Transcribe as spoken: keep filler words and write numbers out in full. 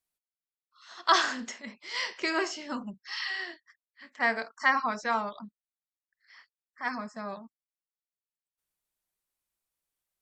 啊，对，Q Q 炫舞太个太好笑了，太好笑了。